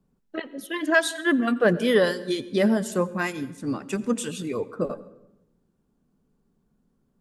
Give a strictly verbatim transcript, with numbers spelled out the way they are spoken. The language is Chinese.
对，所以他是日本本地人也也很受欢迎，是吗？就不只是游客。